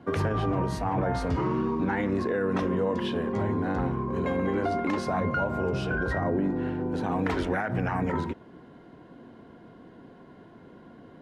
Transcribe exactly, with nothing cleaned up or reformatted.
Intentional to sound like some nineties era New York shit, like nah, you know what I mean? This is East Side Buffalo shit. This how we, this how niggas rapping, how niggas get